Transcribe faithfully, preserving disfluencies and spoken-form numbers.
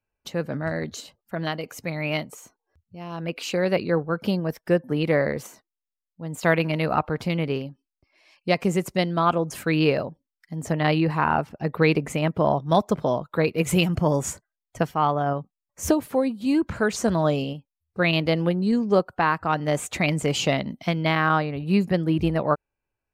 to have emerged from that experience. Yeah, make sure that you're working with good leaders when starting a new opportunity. Yeah, because it's been modeled for you. And so now you have a great example, multiple great examples to follow. So for you personally, Brandon, when you look back on this transition and now, you know, you've been leading the